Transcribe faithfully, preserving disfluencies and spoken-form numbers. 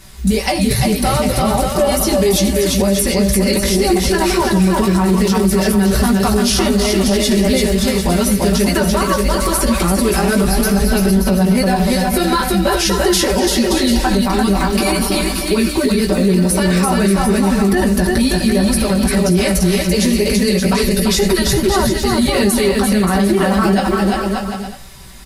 بأي خطاب رئيس البلجيكي وكذلك كثير مقترحات مطروحة لتجاوز الأزمة الخانقة والشاملة لتعيش البلاد ورصد الجريدة بعض التصريحات والآراء بخصوص الخطاب المنتظر هذا ثم باشا تشاؤم الكل يتحدث عن وضع كارثي والكل يدعو للمصالحة ولحل ترتقي إلى مستوى التحديات. الجريدة كذلك بحثت في شكل الخطاب اللي سيقدم عليه العالم